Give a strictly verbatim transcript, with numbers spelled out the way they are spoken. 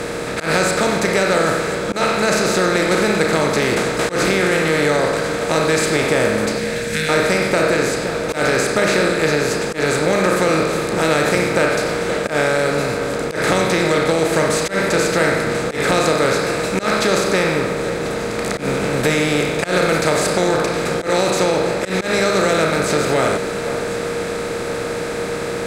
and has come together, not necessarily within the county, but here in New York on this weekend. I think that is, that is special, it is, it is wonderful, and I think that um, the county will go from strength to strength because of it, not just in the element of sport, but also in many other elements as well.